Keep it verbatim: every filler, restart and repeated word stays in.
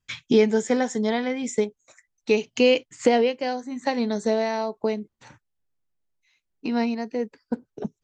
Y entonces la señora le dice que es que se había quedado sin sal y no se había dado cuenta. Imagínate tú.